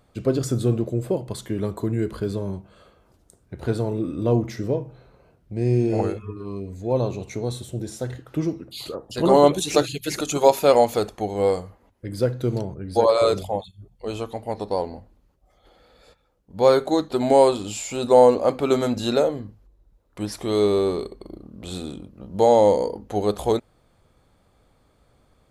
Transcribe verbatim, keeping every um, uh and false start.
Je vais pas dire cette zone de confort parce que l'inconnu est présent, est présent là où tu vas. Mais Oui. euh, voilà, genre tu vois, ce sont des sacrés. Toujours. C'est quand Prenons. même un petit sacrifice que tu vas faire en fait pour, euh, Exactement, pour aller à exactement. l'étranger. Oui, je comprends totalement. Bah écoute, moi je suis dans un peu le même dilemme, puisque, euh, je- bon, pour être honnête,